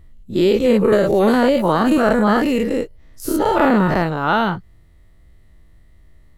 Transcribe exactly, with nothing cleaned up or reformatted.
AK கூட போனாலே வாங்கி வர மாதிரி இருக்கு. சுதா வர மாட்டாங்களா?